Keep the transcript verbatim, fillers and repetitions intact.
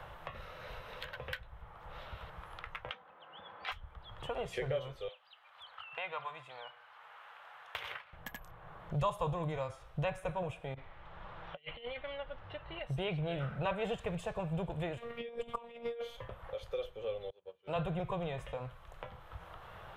Co jest? Biega, czy co? Biega, bo widzimy. Dostał drugi raz. Dexter, pomóż mi. Ja nie wiem nawet, gdzie ty jesteś. Biegnij, na wieżyczkę, widzisz jaką długą wieżyczkę. Aż teraz pożarną zobaczysz. Na drugim kominie jestem.